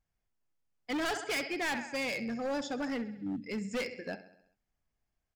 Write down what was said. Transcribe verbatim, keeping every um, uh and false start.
الهاسكي اكيد عارفاه، اللي هو شبه ال- الذئب ده.